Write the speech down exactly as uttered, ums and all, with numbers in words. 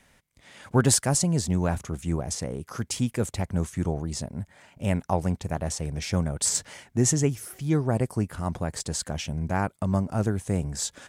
We're discussing his new left review essay, Critique of Techno-Feudal Reason, and I'll link to that essay in the show notes. This is a theoretically complex discussion that, among other things,